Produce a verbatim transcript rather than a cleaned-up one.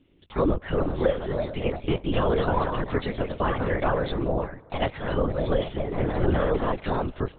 Promo code LISTEN to get fifty dollars off your purchase of five hundred dollars or more. That's code LISTEN at Luminary dot com for